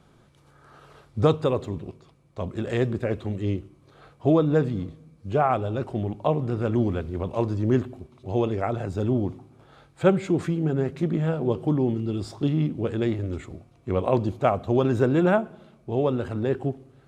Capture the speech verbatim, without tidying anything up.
ده الثلاث ردود. طب الآيات بتاعتهم إيه؟ هو الذي جعل لكم الأرض ذلولا، يبقى الأرض دي ملكه وهو اللي جعلها ذلول، فامشوا في مناكبها وكلوا من رزقه وإليه النشور. يبقى الأرض بتاعته هو اللي ذللها وهو اللي خلاكم